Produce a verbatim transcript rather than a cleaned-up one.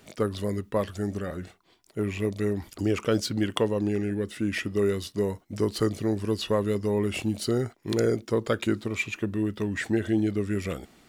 tak zwany park and drive, żeby mieszkańcy Mirkowa mieli łatwiejszy dojazd do, do centrum Wrocławia, do Oleśnicy, to takie troszeczkę były to uśmiechy i niedowierzanie.